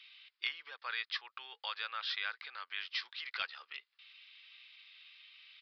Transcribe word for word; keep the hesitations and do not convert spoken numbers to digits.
এই ব্যাপারে ছোট অজানা শেয়ার কেনা বেশ ঝুঁকির কাজ হবে।